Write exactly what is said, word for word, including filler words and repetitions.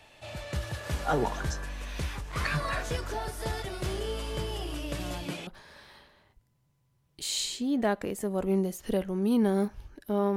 A lot. Și dacă e să vorbim despre lumină,